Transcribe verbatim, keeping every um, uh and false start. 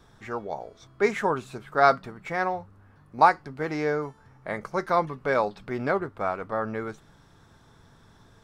your walls. Be sure to subscribe to the channel, like the video, and click on the bell to be notified of our newest